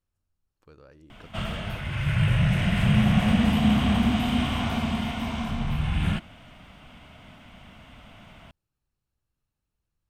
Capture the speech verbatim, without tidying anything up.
puedo ahí continuar.